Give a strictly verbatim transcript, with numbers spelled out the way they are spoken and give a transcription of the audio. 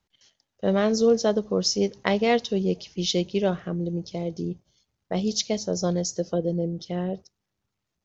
به من زل زد و پرسید اگر تو یک ویژگی را حمل می‌کردی و هیچ کس از آن استفاده نمی‌کرد؟